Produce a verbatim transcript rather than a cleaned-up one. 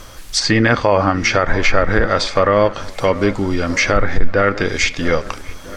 سینه خواهم شرحه شرحه از فراق تا بگویم شرح درد اشتیاق.